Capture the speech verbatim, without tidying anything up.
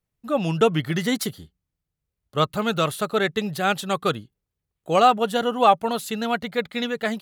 ଙ୍କ ମୁଣ୍ଡ ବିଗିଡ଼ି ଯାଇଛି କି? ପ୍ରଥମେ ଦର୍ଶକ ରେଟିଂ ଯାଞ୍ଚ ନକରି କଳାବଜାରରୁ ଆପଣ ସିନେମା ଟିକେଟ କିଣିବେ କାହିଁକି?